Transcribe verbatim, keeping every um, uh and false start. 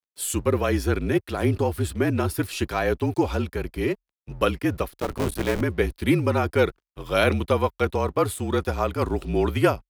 Supervisor نے client office میں نہ صرف شکایتوں کو حل کر کے بلکہ دفتر کو ضلع میں بہترین بنا کر غیر متوقع طور پر صورت حال کا رخ موڑ دیا۔